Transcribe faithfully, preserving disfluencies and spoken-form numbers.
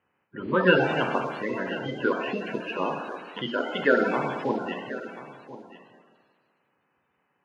Le magazine appartient à l'éditeur Shinchosha, qui l'a également fondé.